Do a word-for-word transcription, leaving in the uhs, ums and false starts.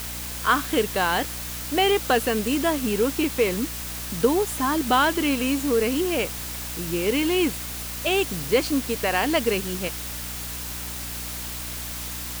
आखिरकार मेरे पसंदीदा हीरो की फिल्म दो साल बाद रिलीज हो रही है। ये रिलीज एक जश्न की तरह लग रही है।